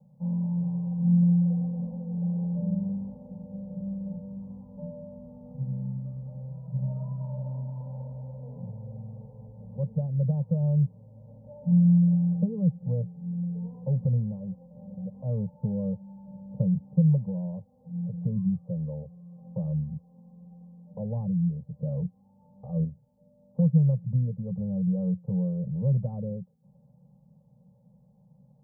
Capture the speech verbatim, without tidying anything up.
What's that in the background? Taylor Swift, opening night, the Eras Tour, plays Tim McGraw, a debut single from a lot of years ago. I was fortunate enough to be at the opening night of the Eras Tour and wrote about it.